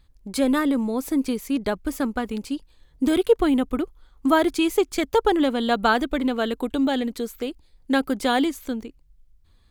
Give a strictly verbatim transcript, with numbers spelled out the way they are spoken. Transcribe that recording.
జనాలు మోసం చేసి డబ్బు సంపాదించి, దొరికిపోయినప్పుడు వారు చేసే చెత్త పనుల వల్ల బాధపడిన వాళ్ళ కుటుంబాలను చూస్తే నాకు జాలేస్తుంది.